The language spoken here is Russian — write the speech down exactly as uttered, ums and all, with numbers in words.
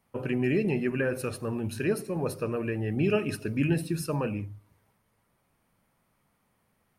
Примирение является основным средством восстановления мира и стабильности в Сомали.